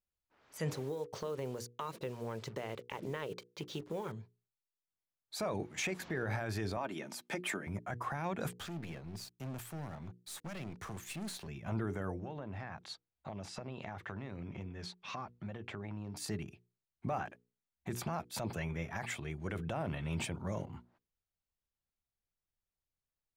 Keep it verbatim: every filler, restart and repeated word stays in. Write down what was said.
since wool clothing was often worn to bed at night to keep warm. So, Shakespeare has his audience picturing a crowd of plebeians in the Forum sweating profusely under their woolen hats on a sunny afternoon in this hot Mediterranean city. But it's not something they actually would have done in ancient Rome.